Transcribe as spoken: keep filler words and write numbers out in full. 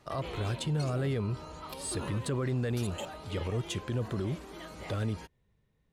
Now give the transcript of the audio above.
ఆ ప్రాచీన ఆలయం శపించబడిందని ఎవరో చెప్పినప్పుడు దాని